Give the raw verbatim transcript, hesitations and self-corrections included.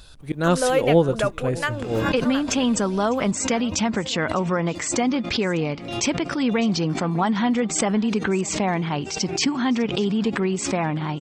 We can now see all that took place on board. It maintains a low and steady temperature over an extended period, typically ranging from one hundred seventy degrees Fahrenheit to two hundred eighty degrees Fahrenheit.